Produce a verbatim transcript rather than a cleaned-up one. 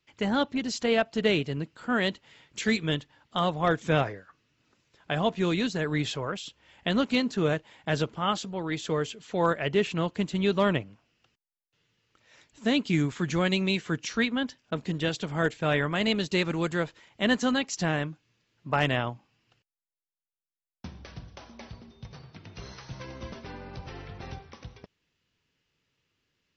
to help you to stay up to date in the current treatment of heart failure. I hope you'll use that resource and look into it as a possible resource for additional continued learning. Thank you for joining me for treatment of congestive heart failure. My name is David Woodruff, and until next time, bye now.